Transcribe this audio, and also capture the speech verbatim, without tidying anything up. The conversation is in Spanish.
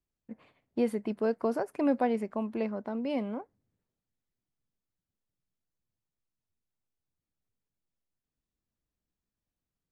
y ese tipo de cosas que me parece complejo también, ¿no?